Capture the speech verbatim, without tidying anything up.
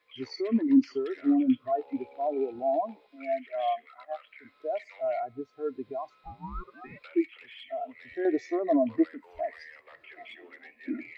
the sermon insert. I want to invite you to follow along. And um, I have to confess, uh, I just heard the gospel preached, uh, prepared a sermon on different texts.